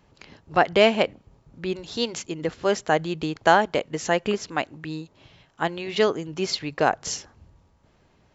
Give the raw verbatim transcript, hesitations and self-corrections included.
but there had been hints in the first study data that the cyclists might be unusual in these regards